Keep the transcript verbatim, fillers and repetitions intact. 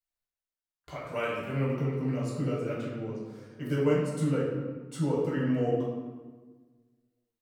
packed right. If anyone become coming out of school as it actually was. If they went to like two or three more